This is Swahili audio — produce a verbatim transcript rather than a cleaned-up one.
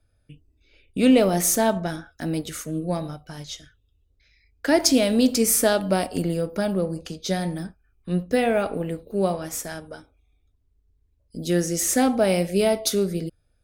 Yule wa saba amejifungua mapacha. Kati ya miti saba iliyopandwa wiki jana, mpera ulikuwa wa saba. Jozi saba ya viatu vili